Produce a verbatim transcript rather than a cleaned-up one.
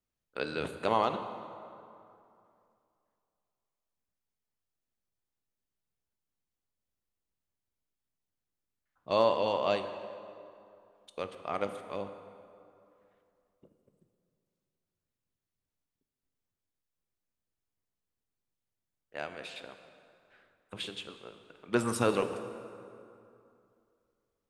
اللي في الجامعه معانا. اه اه ايوه. افتكرت اعرف اه. يا عم ماشي يا عم. طب مش بزنس هيضرب.